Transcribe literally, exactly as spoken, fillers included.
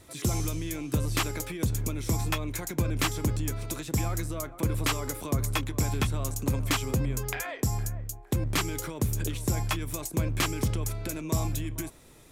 Sich lange blamieren, dass es jeder kapiert. Meine Chancen waren kacke bei dem Future mit dir. Doch ich hab ja gesagt, weil du Versager fragst und gebettelt hast nach einem Feature mit mir. Ey! Du Pimmelkopf, ich zeig dir, was mein Pimmel stopft. Deine Mom, die bist